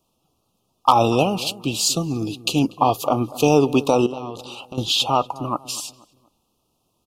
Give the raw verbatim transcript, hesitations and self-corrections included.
A large bee suddenly came up and fell with a loud and sharp noise.